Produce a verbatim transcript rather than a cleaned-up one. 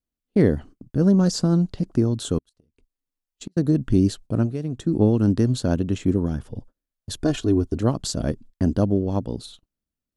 Here, Billy, my son, take the old soap stick. She's a good piece, but I'm getting too old and dim-sighted to shoot a rifle, especially with the drop sight and double wobbles.